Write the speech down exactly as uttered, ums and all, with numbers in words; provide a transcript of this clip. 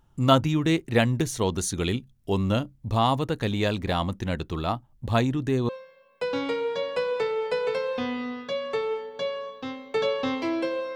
നദിയുടെ രണ്ട് സ്രോതസ്സുകളിൽ ഒന്ന് ഭാവത കലിയാൽ ഗ്രാമത്തിനടുത്തുള്ള ഭൈരുദേവ്